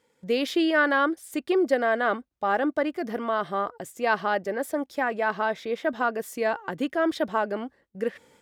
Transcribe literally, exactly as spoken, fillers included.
देशीयानां सिक्किम् जनानां पारम्परिकधर्माः अस्याः जनसङ्ख्यायाः शेषभागस्य अधिकांशभागं गृह्णन्ति।